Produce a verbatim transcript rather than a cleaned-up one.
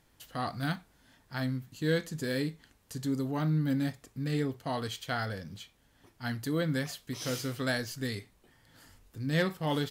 partner. I'm here today to do the one minute nail polish challenge. I'm doing this because of Leslie. The nail polish